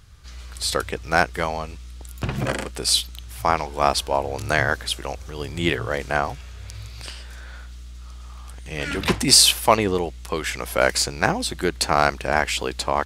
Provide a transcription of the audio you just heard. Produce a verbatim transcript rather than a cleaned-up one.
Start getting that going. Put this final glass bottle in there because we don't really need it right now. And you'll get these funny little potion effects, and now's a good time to actually talk